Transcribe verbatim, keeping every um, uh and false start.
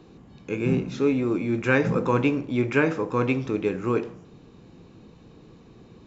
okay so you you drive according you drive according to the road